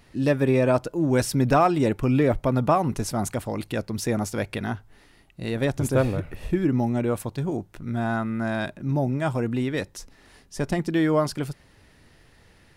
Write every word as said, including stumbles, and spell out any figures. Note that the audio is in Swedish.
levererat O S-medaljer på löpande band till svenska folket de senaste veckorna. Jag vet det inte stämmer. hur många du har fått ihop, men många har det blivit. Så jag tänkte du, Johan, skulle få...